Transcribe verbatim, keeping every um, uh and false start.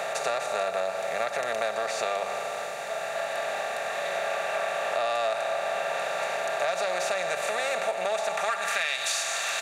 stuff that uh, you're not going to remember. So uh, as I was saying, the three impo- most important things